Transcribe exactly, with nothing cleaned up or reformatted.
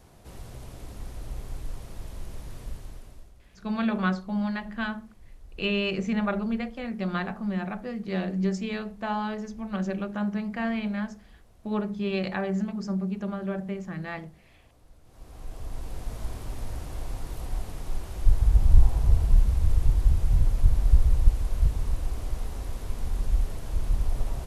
Es como lo más común acá. Eh, sin embargo, mira que en el tema de la comida rápida, yo, yo sí he optado a veces por no hacerlo tanto en cadenas, porque a veces me gusta un poquito más lo artesanal.